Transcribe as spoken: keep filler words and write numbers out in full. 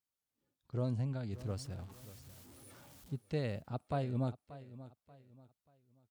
그런 생각이 들었어요. 이때 아빠의 음악